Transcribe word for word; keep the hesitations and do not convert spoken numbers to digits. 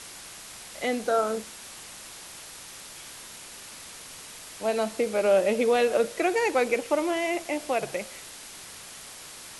Entonces, bueno, sí, pero es igual, creo que de cualquier forma es, es fuerte.